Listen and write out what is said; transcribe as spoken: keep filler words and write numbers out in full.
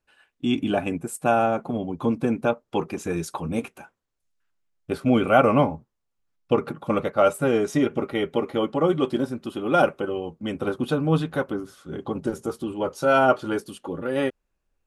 y, y la gente está como muy contenta porque se desconecta. Es muy raro, ¿no? Porque, con lo que acabaste de decir, porque, porque hoy por hoy lo tienes en tu celular, pero mientras escuchas música, pues eh, contestas tus WhatsApps, lees tus correos.